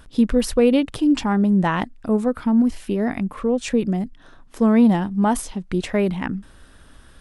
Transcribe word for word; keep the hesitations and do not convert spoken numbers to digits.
He persuaded King Charming that, overcome with fear and cruel treatment, Florina must have betrayed him.